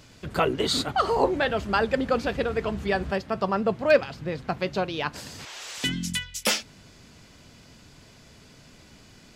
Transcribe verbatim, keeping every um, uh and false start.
Alcaldesa. Oh, menos mal que mi consejero de confianza está tomando pruebas de esta fechoría.